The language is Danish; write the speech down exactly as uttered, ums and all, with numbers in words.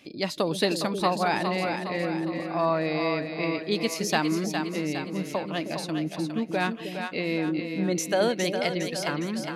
Jeg står selv som pårørende øh, og øh, ikke til samme øh, udfordringer, som, som du gør, øh, men stadigvæk er det jo det samme.